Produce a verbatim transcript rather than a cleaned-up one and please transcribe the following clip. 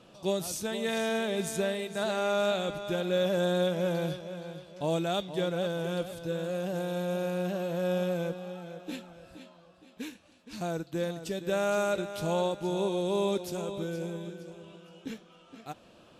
قصه زینب دل عالم گرفته، هر دل که در تابوت